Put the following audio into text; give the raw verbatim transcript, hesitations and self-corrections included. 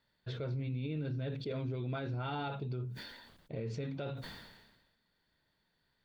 com as meninas, né? Porque é um jogo mais rápido, é, sempre tá